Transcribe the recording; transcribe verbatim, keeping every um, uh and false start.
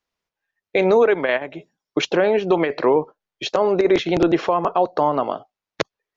Em Nuremberg, os trens do metrô estão dirigindo de forma autônoma.